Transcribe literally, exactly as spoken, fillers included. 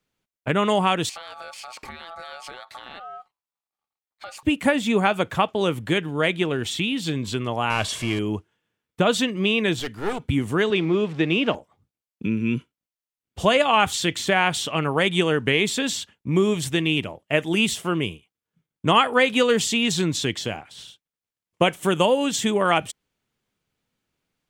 I don't know how to... Because you have a couple of good regular seasons in the last few doesn't mean as a group you've really moved the needle. Mm-hmm. Playoff success on a regular basis moves the needle, at least for me. Not regular season success. But for those who are upset,